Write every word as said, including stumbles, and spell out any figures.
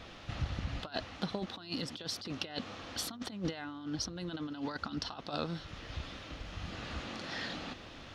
But the whole point is just to get something down, something that I'm going to work on top of.